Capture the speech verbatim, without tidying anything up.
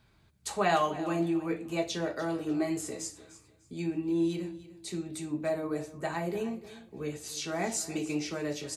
twelve, when you get your early menses. You need to do better with dieting, with stress, making sure that you're